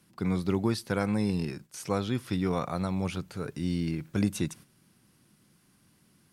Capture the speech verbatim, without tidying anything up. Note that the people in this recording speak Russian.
но с другой стороны, сложив ее, она может и полететь.